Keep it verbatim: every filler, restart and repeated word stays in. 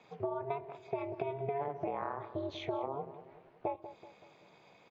Born at Santander, where he showed that